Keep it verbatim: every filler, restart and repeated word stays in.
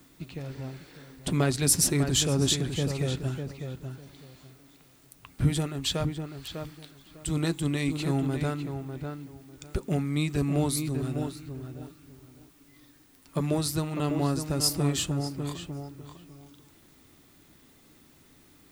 تو مجلس سید الشهدا شرکت کردن. ببین جان امشب دونه دونه ای که اومدن به امید مزد اومدن و مزدمون هم ما از دستای شما میخوایم.